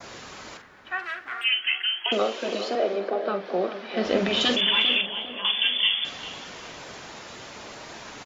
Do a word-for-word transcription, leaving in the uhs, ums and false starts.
Producer and importer of gold, has ambitious